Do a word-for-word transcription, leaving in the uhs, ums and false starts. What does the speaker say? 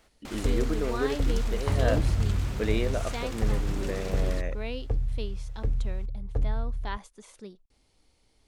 يبنوا تلاقيها قليلة أكتر من ال great face upturned and fell fast asleep.